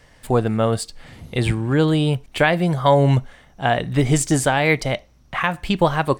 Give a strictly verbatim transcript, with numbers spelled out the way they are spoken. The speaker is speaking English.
for the most is really driving home uh, the, his desire to have people have a